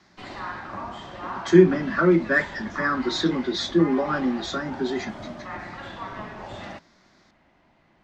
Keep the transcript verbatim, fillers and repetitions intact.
Two men hurried back and found the cylinders still lying in the same position.